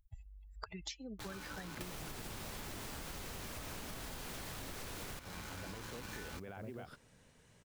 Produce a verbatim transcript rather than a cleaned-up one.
Включи бой Хабиба. จะไม่เกิดเวลาที่แบบ